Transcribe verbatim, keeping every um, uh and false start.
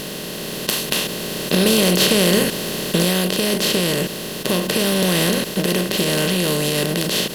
Me acel, nyaga ki acel, poke angwen bedo pyera aryo wiye abic.